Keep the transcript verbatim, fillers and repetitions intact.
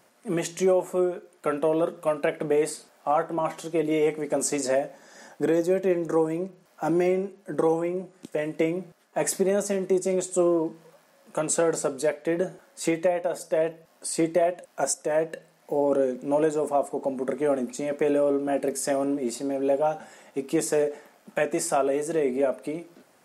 Mystery of controller contract base art master के लिए एक वैकेंसीज है। Graduate in drawing, amen drawing, painting, experience in teaching to concern subjected, CTET state CTET state और knowledge of आपको computer की होनी चाहिए। पहले और मैट्रिक सेवन इसी में मिलेगा। इक्कीस से पैंतीस साल एज रहेगी आपकी।